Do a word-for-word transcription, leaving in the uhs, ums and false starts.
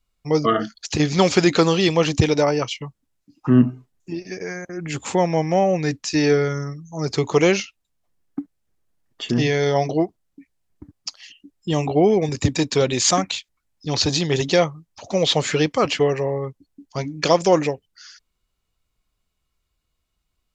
En mode, Ouais. c'était, venez, on fait des conneries, et moi, j'étais là derrière, tu vois. Hmm. Et, euh, du coup, à un moment, on était, euh, on était au collège, et Ok. euh, en gros, et en gros, on était peut-être à les cinq, et on s'est dit, mais les gars, pourquoi on s'enfuirait pas, tu vois, genre, euh, enfin, grave drôle, genre.